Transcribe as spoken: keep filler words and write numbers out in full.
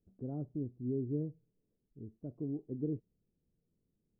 krásne svieže, s takovou agresí.